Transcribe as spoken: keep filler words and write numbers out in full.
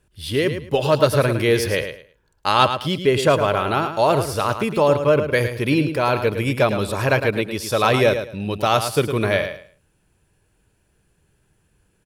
یہ بہت اثر انگیز ہے! آپ کی پیشہ ورانہ اور ذاتی طور پر بہترین کارکردگی کا مظاہرہ کرنے کی صلاحیت متاثر کن ہے۔